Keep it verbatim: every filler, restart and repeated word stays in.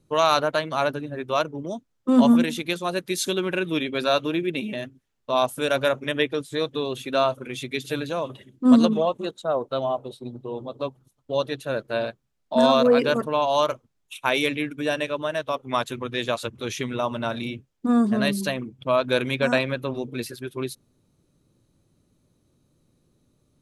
थोड़ा आधा टाइम आधा दिन हरिद्वार घूमो, हम्म और फिर हम्म। ऋषिकेश वहां से तीस किलोमीटर दूरी पे, ज्यादा दूरी भी नहीं है। तो आप फिर अगर अपने व्हीकल से हो तो सीधा फिर ऋषिकेश चले जाओ। हम्म, मतलब हम्म। बहुत ही अच्छा होता है वहां पे सीन, तो मतलब बहुत ही अच्छा रहता है। हाँ और वही। अगर और थोड़ा और हाई एल्टीट्यूड पे जाने का मन है तो आप हिमाचल प्रदेश जा सकते हो, शिमला मनाली। हम्म है ना, इस हम्म। टाइम थोड़ा गर्मी का हाँ टाइम है तो वो प्लेसेस भी थोड़ी